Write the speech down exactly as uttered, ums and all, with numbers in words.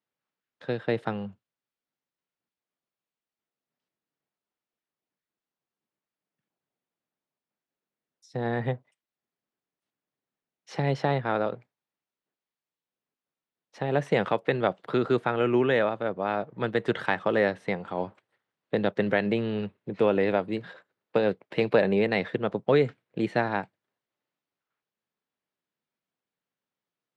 เคย เคยฟัง ใช่ ใช่ ใช่ครับ แล้ว ใช่ แล้วเสียงเขาเป็นแบบ คือ คือฟังแล้วรู้เลยว่าแบบว่ามันเป็นจุดขายเขาเลยอะ เสียงเขา เป็นแบบเป็น branding เป็นตัวเลย แบบที่ เปิด เพลงเปิดอันนี้อันไหนขึ้นมาปุ๊บ อุ๊ย ลิซ่า